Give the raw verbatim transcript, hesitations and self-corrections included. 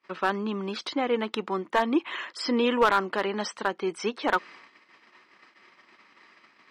Van'ny ministry ny Harena Kibon'ny Tany sy ny loharanokarena stratégique